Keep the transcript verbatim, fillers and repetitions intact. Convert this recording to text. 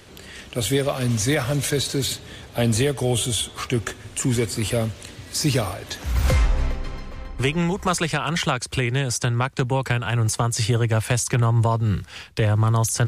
Das wäre ein sehr handfestes, ein sehr großes Stück zusätzlicher Sicherheit. Wegen mutmaßlicher Anschlagspläne ist in Magdeburg ein einundzwanzigjähriger festgenommen worden. Der Mann aus Zentrum